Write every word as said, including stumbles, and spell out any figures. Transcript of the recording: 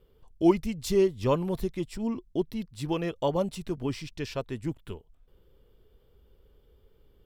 ঐতিহ্যে, জন্ম থেকে চুল অতীত জীবনের অবাঞ্ছিত বৈশিষ্ট্যের সাথে যুক্ত।